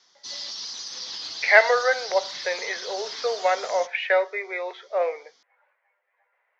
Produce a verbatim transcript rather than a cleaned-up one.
Cameron Watson is also one of Shelbyville's own.